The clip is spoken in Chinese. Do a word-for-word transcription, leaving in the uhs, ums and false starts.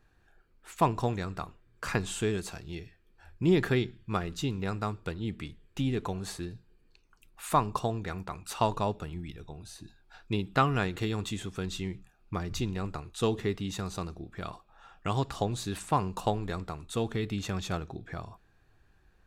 放空两档看衰的产业，你也可以买进两档本益比低的公司，放空两档超高本益比的公司。你当然也可以用技术分析买进两档周 K D 向上的股票，然后同时放空两档周 K D 向下的股票。